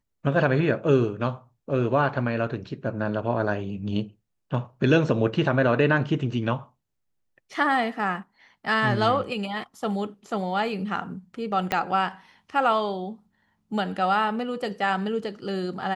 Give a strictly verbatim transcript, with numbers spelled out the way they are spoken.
มันก็ทำให้พี่แบบเออเนาะเออว่าทำไมเราถึงคิดแบบนั้นแล้วเพราะอะไรอย่างนี้เนาะเป็นเรื่องสมมุติที่ทำให้เราได้นั่งคิดจริงๆเนาะใช่ค่ะอ่าอืมแล้วอย่างเงี้ยสมมติสมมติว่าหญิงถามพี่บอลกลับว่าถ้าเราเหมือนกับว่าไม่รู้จักจำไม่รู้จักลืมอะไร